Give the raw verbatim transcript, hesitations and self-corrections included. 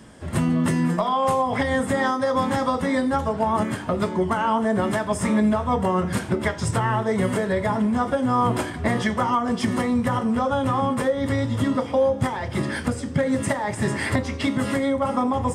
Oh, hands down, there will never be another one. I look around and I've never seen another one. Look at your style, you really got nothing on. And you out and you ain't got nothing on, baby. You do the whole package, plus you pay your taxes, and you keep it real while the mother